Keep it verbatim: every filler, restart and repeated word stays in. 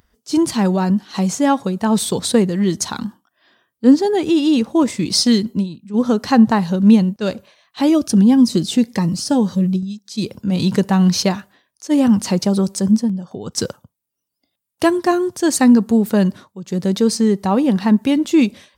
精彩完还是要回到琐碎的日常。人生的意义或许是你如何看待和面对，还有怎么样子去感受和理解每一个当下，这样才叫做真正的活着。刚刚这三个部分，我觉得就是导演和编剧